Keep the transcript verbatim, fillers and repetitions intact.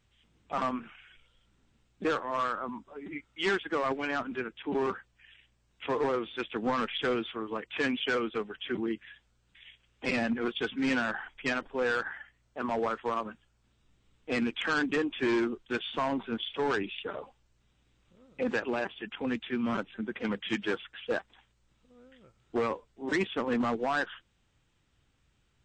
um, there are, um, years ago I went out and did a tour for, well, it was just a run of shows for like ten shows over two weeks. And it was just me and our piano player and my wife, Robin. And it turned into this Songs and Stories show. And that lasted twenty-two months and became a two-disc set. Well, recently my wife